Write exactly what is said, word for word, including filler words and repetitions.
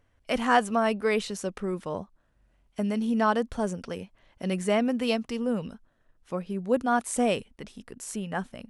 "It has my gracious approval." And then he nodded pleasantly, and examined the empty loom, for he would not say that he could see nothing.